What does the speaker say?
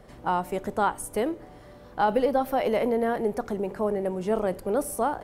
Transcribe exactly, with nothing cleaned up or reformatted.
في قطاع ستيم، بالإضافة إلى أننا ننتقل من كوننا مجرد منصة